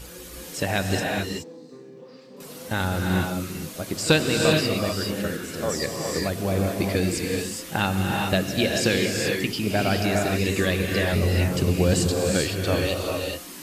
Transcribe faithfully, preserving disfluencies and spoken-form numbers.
to have this, have this um, like it's certainly above celebrity, for instance. Oh yeah, but like way up because um, that's yeah. So, so thinking about ideas that are going to drag it down or lead to the worst versions of it.